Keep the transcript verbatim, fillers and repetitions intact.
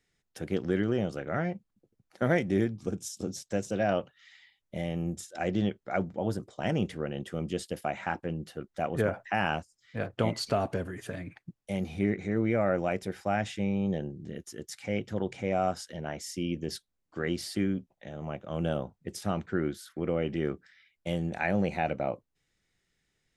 took it literally. I was like, all right, all right, dude, let's let's test it out. And I didn't, I, I wasn't planning to run into him. Just if I happened to, that was yeah. my path. Yeah. Don't and, stop everything. And here, here we are, lights are flashing and it's, it's total chaos. And I see this gray suit and I'm like, oh no, it's Tom Cruise. What do I do? And I only had about